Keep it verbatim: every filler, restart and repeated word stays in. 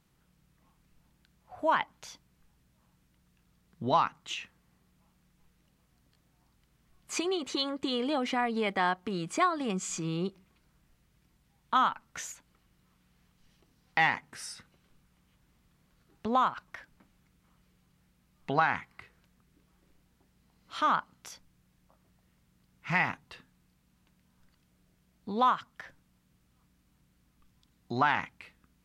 What? Watch. 请你听第六十二页的比较练习。Ox. X. Block. Black. Hot. Hat. Lock. Lack.